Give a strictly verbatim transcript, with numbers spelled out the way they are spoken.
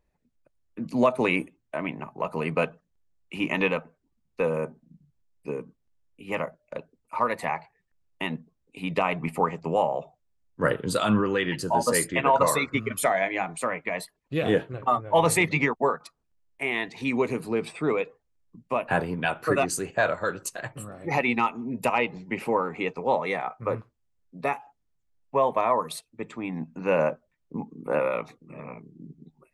luckily, I mean, not luckily, but he ended up the the he had a, a heart attack and he died before he hit the wall. Right. It was unrelated to the, the safety and of the all car. the safety. I'm sorry. I mean, I'm sorry, guys. Yeah. yeah. No, um, no, all no, the safety no. gear worked, and he would have lived through it. But had he not previously that, had a heart attack, right. had he not died before he hit the wall, yeah. Mm-hmm. But that twelve hours between the uh, uh,